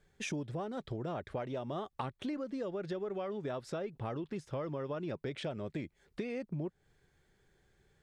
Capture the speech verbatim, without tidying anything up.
શોધવાના થોડા અઠવાડિયામાં આટલી બધી અવરજવરવાળું વ્યાવસાયિક ભાડુતી સ્થળ મળવાની અપેક્ષા નહોતી. તે એક મોટ